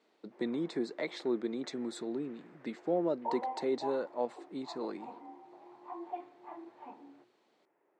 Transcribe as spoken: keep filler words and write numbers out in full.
But Benito is actually Benito Mussolini, the former dictator of Italy.